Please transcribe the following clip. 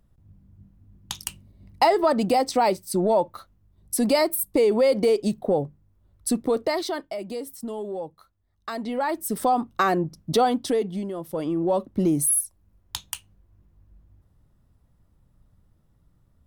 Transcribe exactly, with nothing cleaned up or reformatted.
Everybody get right to work, to get pay wey dey equal, to protection against no work, and the right to form and join trade union for im workplace.